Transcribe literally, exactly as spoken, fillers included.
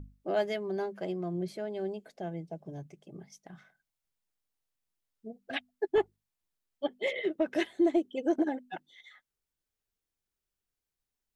うわ、でもなんか今無性にお肉食べたくなってきました。わかわからないけど、なんか、